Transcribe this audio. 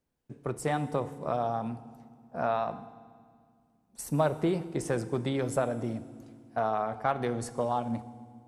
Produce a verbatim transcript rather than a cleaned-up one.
procentov um, uh, smrti, ki se zgodijo zaradi uh, kardiovaskularnih